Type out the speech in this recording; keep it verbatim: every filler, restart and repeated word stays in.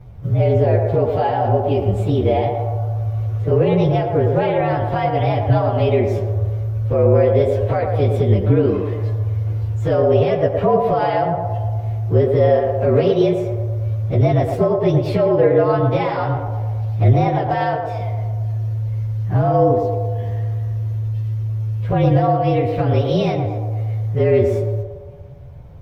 There's our profile. I hope you can see that. So we're ending up with right around five and a half millimeters for where this part fits in the groove. So we have the profile with a, a radius and then a sloping shouldered on down, and then about, oh, twenty millimeters from the end, there's